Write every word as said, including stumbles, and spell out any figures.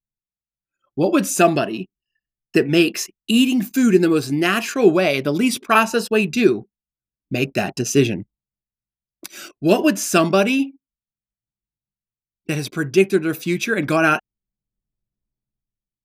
What would somebody that makes eating food in the most natural way, the least processed way, do? Make that decision. What would somebody that has predicted their future and gone out